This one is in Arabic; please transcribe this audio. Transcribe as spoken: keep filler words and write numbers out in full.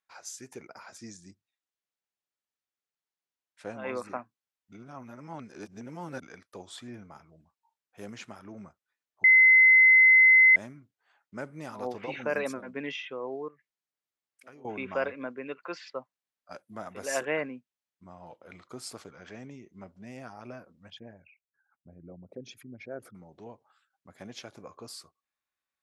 حسّيت الأحاسيس دي. فاهم أيوه قصدي؟ فاهمك. لا ما هو لإن ما هو ال التوصيل المعلومة، هي مش معلومة، هو فاهم؟ مبني على هو في تضامن فرق ما إنسان. بين الشعور أيوه وفي والمعل فرق ما بين القصة أ ما في بس الأغاني. ما هو القصة في الأغاني مبنية على مشاعر، ما هي لو ما كانش في مشاعر في الموضوع ما كانتش هتبقى قصة.